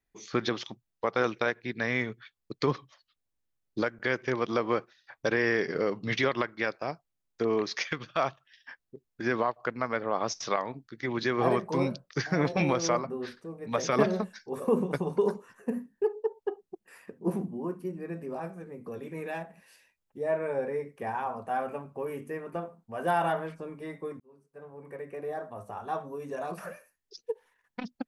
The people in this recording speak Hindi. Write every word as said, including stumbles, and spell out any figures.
फिर जब उसको पता चलता है कि नहीं, वो तो लग गए थे, मतलब अरे मीटियोर लग गया था। तो उसके बाद मुझे माफ करना, मैं थोड़ा हंस रहा हूँ क्योंकि मुझे वो अरे वो कोई, तुम अरे वो मसाला दोस्तों के मसाला चक्कर में वो वो वो वो चीज मेरे दिमाग से निकल ही नहीं रहा है यार। अरे क्या होता है, मतलब कोई इसे, मतलब मजा आ रहा है मैं सुन के, कोई दोस्त की तरफ फोन करे, कह रहे यार मसाला मूवी जरा